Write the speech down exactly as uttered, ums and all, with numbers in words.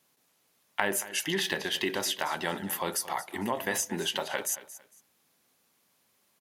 Als Spielstätte steht das Stadion im Volkspark im Nordwesten des Stadtteils.